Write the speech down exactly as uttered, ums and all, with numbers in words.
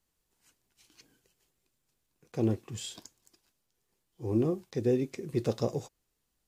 كانال بلس، وهنا كذلك بطاقة أخرى.